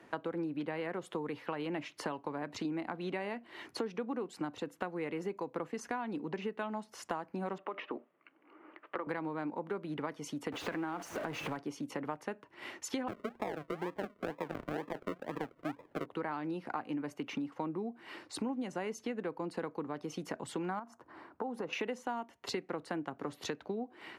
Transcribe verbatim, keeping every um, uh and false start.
Mandatorní výdaje rostou rychleji než celkové příjmy a výdaje, což do budoucna představuje riziko pro fiskální udržitelnost státního rozpočtu. V programovém období dva tisíce čtrnáct až dva tisíce dvacet stihla republika evropských strukturálních a investičních fondů smluvně zajistit do konce roku dva tisíce osmnáct pouze šedesát tři procent prostředků,